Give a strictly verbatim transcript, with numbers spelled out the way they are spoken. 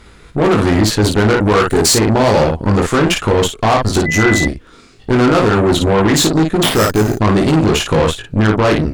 One of these has been at work at Saint Malo on the French coast opposite Jersey, and another was more recently constructed on the English coast near Brighton.